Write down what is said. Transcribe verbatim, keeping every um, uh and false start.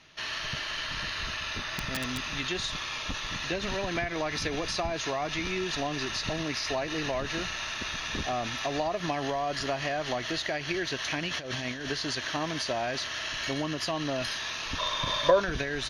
And you just, it doesn't really matter, like I say, what size rod you use, as long as it's only slightly larger. Um, a lot of my rods that I have, like this guy here, is a tiny coat hanger. This is a common size. The one that's on the burner there is